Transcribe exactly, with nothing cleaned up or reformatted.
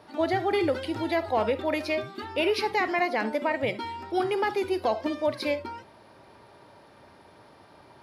কোজাগরী লক্ষ্মী পূজা কবে পড়েছে এরই সাথে আপনারা জানতে পারবেন পূর্ণিমা তিথি কখন পড়ছে।